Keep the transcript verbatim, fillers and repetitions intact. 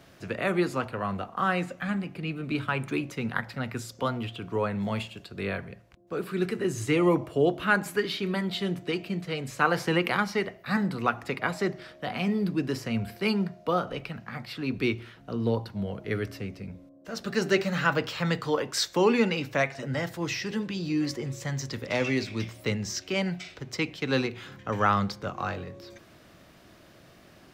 areas like around the eyes, and it can even be hydrating, acting like a sponge to draw in moisture to the area. But if we look at the zero pore pads that she mentioned, they contain salicylic acid and lactic acid that end with the same thing, but they can actually be a lot more irritating. That's because they can have a chemical exfoliant effect and therefore shouldn't be used in sensitive areas with thin skin, particularly around the eyelids.